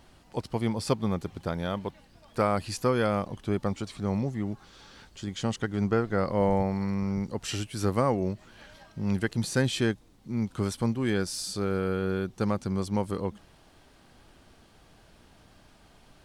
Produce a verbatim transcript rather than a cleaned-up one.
odpowiem osobno na te pytania, bo ta historia, o której Pan przed chwilą mówił, czyli książka Grünberga o, o przeżyciu zawału, w jakimś sensie koresponduje z tematem rozmowy, o